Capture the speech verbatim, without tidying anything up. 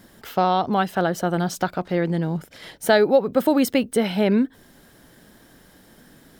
For my fellow southerner stuck up here in the north. So what, before we speak to him,